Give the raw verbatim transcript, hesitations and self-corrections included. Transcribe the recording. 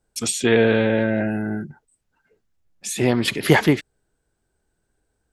بس آه، بس هي مش ك- في في